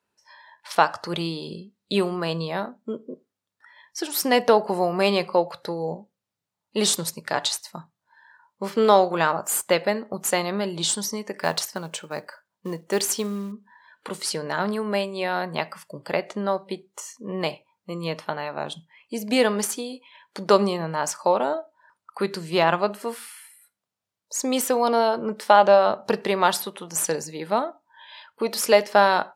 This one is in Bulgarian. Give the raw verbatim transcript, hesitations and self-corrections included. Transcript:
фактори и умения. Всъщност не е толкова умения, колкото личностни качества. В много голяма степен оценяме личностните качества на човека. Не търсим професионални умения, някакъв конкретен опит. Не, не ни е това най-важно. Избираме си подобни на нас хора, които вярват в смисъла на, на това да предприемачеството да се развива, които след това